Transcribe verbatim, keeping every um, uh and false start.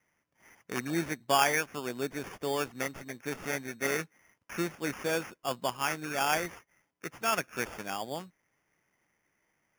A music buyer for religious stores mentioned in Christianity Today truthfully says of Behind the Eyes, it's not a Christian album.